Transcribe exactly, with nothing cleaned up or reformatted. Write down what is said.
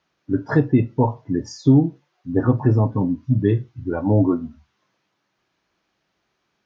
Le traité porte les sceaux des représentants du Tibet et de la Mongolie.